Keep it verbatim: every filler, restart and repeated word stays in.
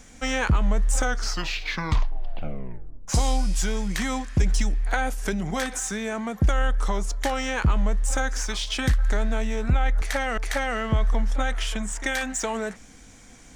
Yeah, I'm a Texas chick. Who do you think you effing with? See, I'm a third coast boy, yeah, I'm a Texas chick. I know you like caramel complexion skin, so let